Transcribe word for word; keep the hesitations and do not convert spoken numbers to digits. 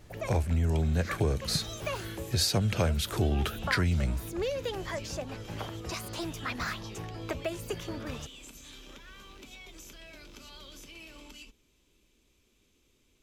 of neural networks is sometimes called dreaming. Smoothing potion just came to my mind. The basic ingredients.